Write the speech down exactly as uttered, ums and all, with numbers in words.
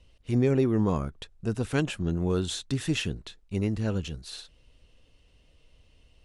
He merely remarked that the Frenchman was deficient in intelligence.